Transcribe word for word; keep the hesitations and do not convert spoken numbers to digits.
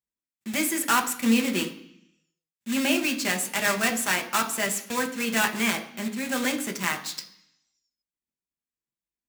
This is Ops Community. You may reach us at our website ops s forty-three dot net and through the links attached.